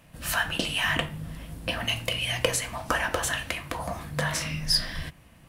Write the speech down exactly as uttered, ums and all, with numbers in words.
familiar. Es una actividad que hacemos para pasar tiempo juntas. Eso.